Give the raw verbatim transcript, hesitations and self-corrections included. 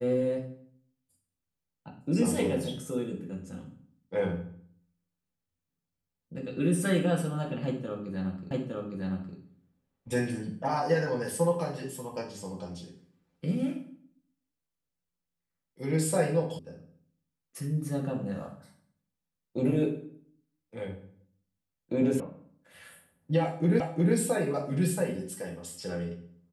えあ、うるさいからサックスオイルって買ってたの？ー、うん。だからうるさいがその中に入ってるわけじゃなく、入ってるわけじゃなく。全然、あ、いやでもね、その感じ、その感じ、その感じ。えー、うるさいの子みたいな。全然わかんないわ。うる、うん。うるさい。いや、うる、うるさいはうるさいで使います、ちなみに。